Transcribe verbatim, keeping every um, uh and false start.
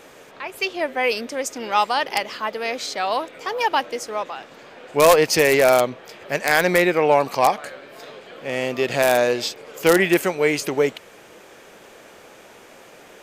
I see here a very interesting robot at Hardware Show. Tell me about this robot. Well, it's a um, an animated alarm clock, and it has thirty different ways to wake